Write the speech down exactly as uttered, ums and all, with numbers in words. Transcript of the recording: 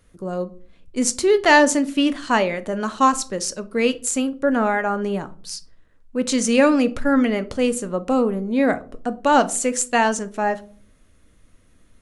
globe is two thousand feet higher than the Hospice of Great Saint Bernard on the Alps, which is the only permanent place of abode in Europe above six thousand five hundred